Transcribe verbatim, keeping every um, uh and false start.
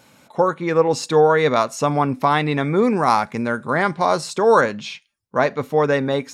quirky little story about someone finding a moon rock in their grandpa's storage right before they make